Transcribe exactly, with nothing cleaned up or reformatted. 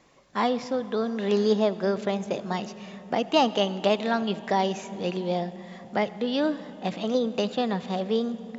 I also don't really have girlfriends that much, but I think I can get along with guys very well. But do you have any intention of having